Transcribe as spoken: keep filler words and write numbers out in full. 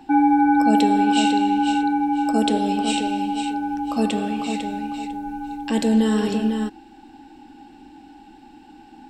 Kodosh, Kodosh, Kodosh, Adonai.